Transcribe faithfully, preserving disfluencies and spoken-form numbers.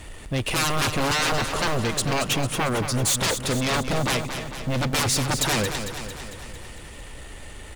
They came like a line of convicts marching forwards and stopped in the open deck near the base of the turret.